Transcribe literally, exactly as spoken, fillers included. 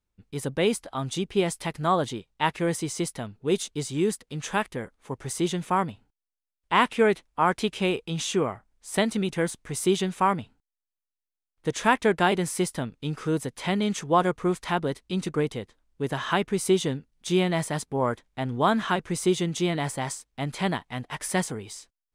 is based on G P S technology accuracy system which is used in tractor for precision farming. Accurate R T K ensure centimeters precision farming. The tractor guidance system includes a ten inch waterproof tablet integrated with a high-precision G N S S board and one high-precision G N S S antenna and accessories.